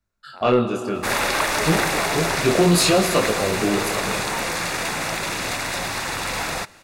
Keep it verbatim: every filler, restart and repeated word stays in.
あるんですけど、おお旅行のしやすさとかはどうですかね？